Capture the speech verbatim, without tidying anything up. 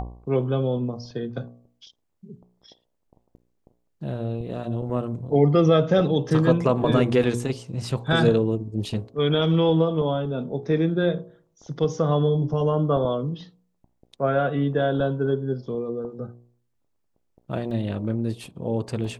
Problem olmaz şeyde. Ee, yani umarım Orada zaten otelin sakatlanmadan e, gelirsek çok güzel heh, olur bizim için. önemli olan o aynen. Otelinde spası, hamamı falan da varmış. Bayağı iyi değerlendirebiliriz oraları da. Aynen ya. Benim de ç- o otele